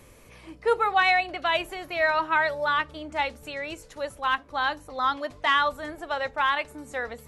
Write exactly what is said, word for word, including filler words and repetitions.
Cooper Wiring Devices, the AeroHeart locking type series twist lock plugs, along with thousands of other products and services.